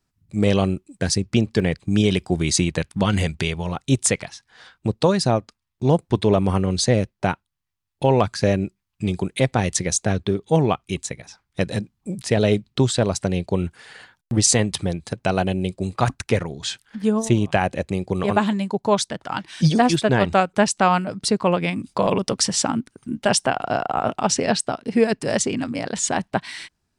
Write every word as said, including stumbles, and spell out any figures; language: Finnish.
meillä on tässä pinttyneet mielikuvia siitä, että vanhempi ei voi olla itsekäs. Mutta toisaalta lopputulemahan on se, että ollakseen niin kuin epäitsekäs täytyy olla itsekäs. Et, et siellä ei tule sellaista niin kuin resentment, tällainen niin kuin katkeruus Joo. siitä, että, että niin kuin on... Ja vähän niin kuin kostetaan. Ju, tästä, tota, tästä on psykologin koulutuksessa on tästä asiasta hyötyä siinä mielessä, että